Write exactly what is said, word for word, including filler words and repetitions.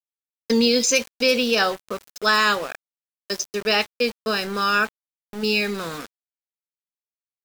The music video for "Flower" was directed by Mark Mirmont.